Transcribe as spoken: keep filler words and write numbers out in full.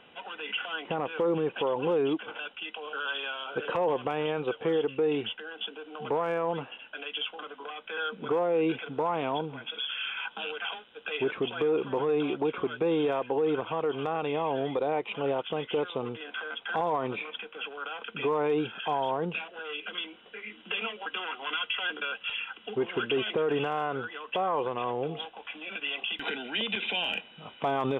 kind of threw me for a loop. The color bands appear to be brown, gray, brown, which would be, which would be, I believe, one hundred ninety ohm, but actually I think that's an orange, gray, orange, which would be thirty-nine thousand ohms. You can redefine. I found this